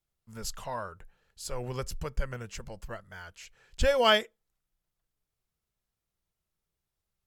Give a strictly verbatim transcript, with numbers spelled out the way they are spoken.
this card. So let's put them in a triple threat match. Jay White